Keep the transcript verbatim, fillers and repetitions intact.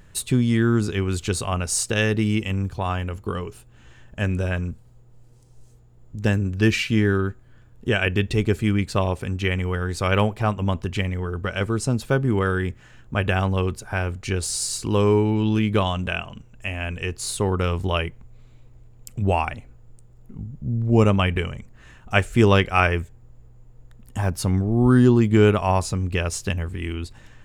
two years, it was just on a steady incline of growth. And then, then this year, yeah, I did take a few weeks off in January, so I don't count the month of January, but ever since February, my downloads have just slowly gone down. And it's sort of like, why? What am I doing? I feel like I've had some really good, awesome guest interviews.